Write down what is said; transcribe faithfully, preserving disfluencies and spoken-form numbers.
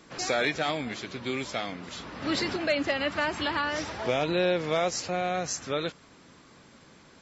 سریع تموم میشه، تو دو روز تموم میشه. گوشیتون به اینترنت وصل هست؟ بله وصل هست، ولی